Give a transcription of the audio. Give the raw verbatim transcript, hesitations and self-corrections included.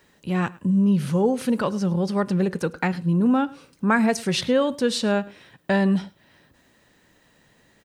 ja, niveau vind ik altijd een rotwoord, dan wil ik het ook eigenlijk niet noemen. Maar het verschil tussen een